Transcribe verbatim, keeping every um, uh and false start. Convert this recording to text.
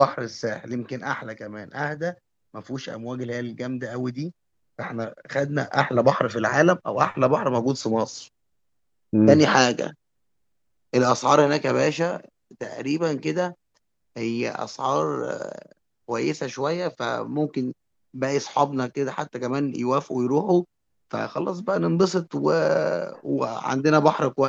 بحر الساحل يمكن احلى كمان، اهدى، ما فيهوش امواج اللي هي الجامده قوي دي. فاحنا خدنا احلى بحر في العالم او احلى بحر موجود في مصر. تاني امم حاجه الاسعار هناك يا باشا تقريبا كده هي اسعار آه، كويسه شويه، فممكن باقي اصحابنا كده حتى كمان يوافقوا يروحوا، فخلاص بقى ننبسط و... وعندنا بحر كويس.